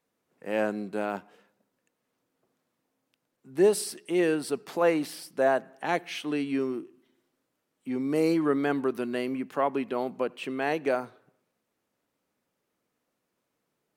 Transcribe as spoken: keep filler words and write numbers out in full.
And uh, this is a place that actually you you may remember the name. You probably don't, but Chemaga